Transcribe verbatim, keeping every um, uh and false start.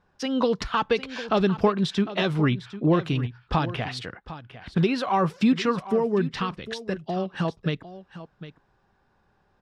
single topic of importance to every working podcaster. These are future-forward topics that all help make